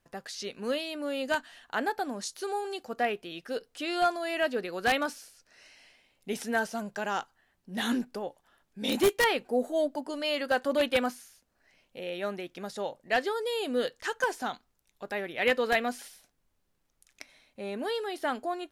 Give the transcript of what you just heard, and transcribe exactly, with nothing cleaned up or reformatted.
私、むいむいがあなたの質問に答えていく キューアンドエー ラジオでございます。リスナーさんから、なんと、めでたいご報告メールが届いています。えー、読んでいきましょう。ラジオネーム、たかさん。お便りありがとうございます。えー、むいむいさん、こんに